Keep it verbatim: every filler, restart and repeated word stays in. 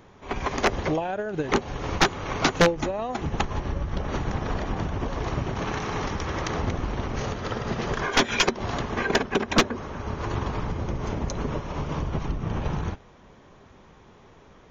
ladder that folds out.